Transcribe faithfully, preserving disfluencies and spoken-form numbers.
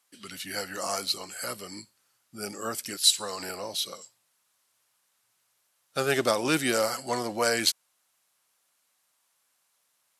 But if you have your eyes on heaven, then earth gets thrown in also. I think about Livia, one of the ways